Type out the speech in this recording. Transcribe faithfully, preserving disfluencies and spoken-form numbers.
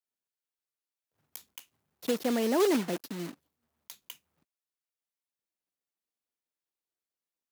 Keke mai launin baƙi.